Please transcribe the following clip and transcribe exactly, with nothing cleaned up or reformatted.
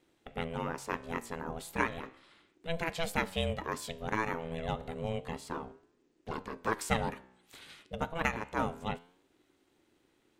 pe noua sa viață în Australia, printre acestea fiind asigurarea unui loc de muncă sau plata taxelor. După cum relatau